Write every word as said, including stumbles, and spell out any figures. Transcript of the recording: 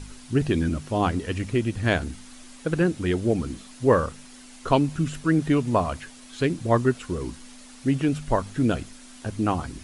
written in a fine, educated hand, evidently a woman's, were, "Come to Springfield Lodge, Saint Margaret's Road, Regent's Park tonight at nine."